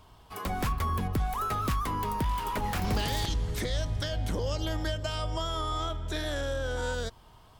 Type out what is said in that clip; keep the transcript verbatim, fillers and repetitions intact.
ਮੈਂ ਇੱਥੇ ਤੇ ਢੋਲ ਮੇਰਾ